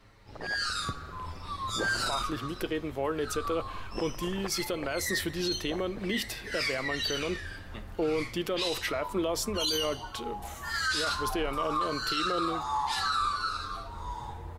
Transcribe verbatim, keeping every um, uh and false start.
fachlich mitreden wollen et cetera und die sich dann meistens für diese Themen nicht erwärmen können und die dann oft schleifen lassen, weil er halt, ja, weißt du, an, an, an Themen